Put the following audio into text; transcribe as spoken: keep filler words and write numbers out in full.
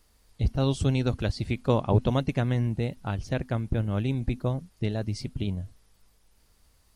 Estados Unidos clasificó automáticamente al ser campeón olímpico de la disciplina.